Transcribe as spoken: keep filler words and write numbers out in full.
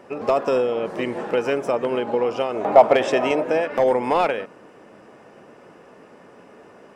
Dată prin prezența domnului Bolojan ca președinte, ca urmare